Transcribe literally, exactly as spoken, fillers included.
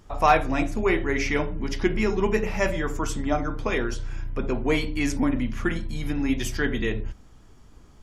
five length to weight ratio, which could be a little bit heavier for some younger players, but the weight is going to be pretty evenly distributed.